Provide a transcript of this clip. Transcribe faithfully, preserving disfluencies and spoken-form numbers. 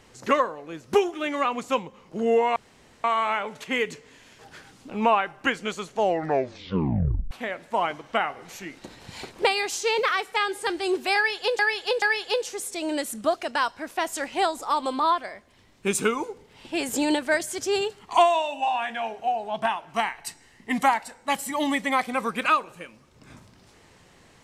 This girl is bootling around with some wild kid, and my business has fallen off. Can't find the balance sheet. Mayor Shin, I found something very, very, very interesting in this book about Professor Hill's alma mater. His who? His university. Oh, I know all about that. In fact, that's the only thing I can ever get out of him.